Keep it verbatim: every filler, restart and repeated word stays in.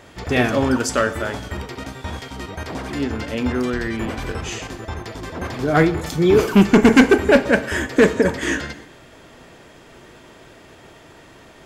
Damn. It's only the star effect. He is an angular fish. Are you, can you...